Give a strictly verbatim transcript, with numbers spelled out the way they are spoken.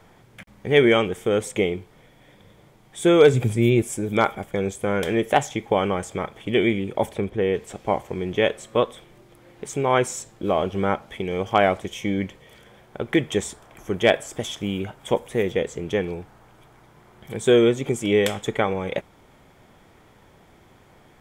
And here we are in the first game. So as you can see, it's the map Afghanistan, and it's actually quite a nice map. You don't really often play it apart from in Jets, but it's a nice large map, you know, high altitude, uh, good just for Jets, especially top tier Jets in general. And so as you can see here, I took out my